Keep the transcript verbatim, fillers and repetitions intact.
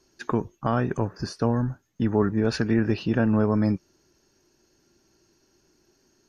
Disco "Eye of the Storm" y volvió a salir de gira nuevamente.